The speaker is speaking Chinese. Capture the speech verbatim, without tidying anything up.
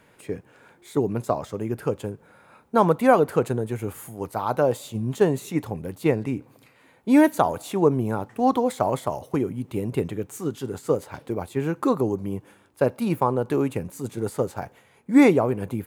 确是我们早熟的一个特征。那我们第二个特征呢，就是复杂的行政系统的建立。因为早期文明啊，多多少少会有一点点这个自治的色彩，对吧？其实各个文明在地方呢都有一点自治的色彩，越遥远的地